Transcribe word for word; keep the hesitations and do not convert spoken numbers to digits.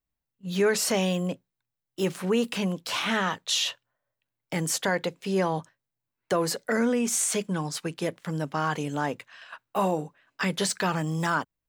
you're saying if we can catch and start to feel those early signals we get from the body, like, oh, I just got a nut,